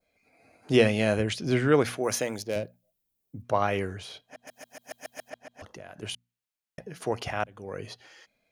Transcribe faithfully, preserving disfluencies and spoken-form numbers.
Yeah, yeah, there's there's really four things that buyers looked at. There's four categories.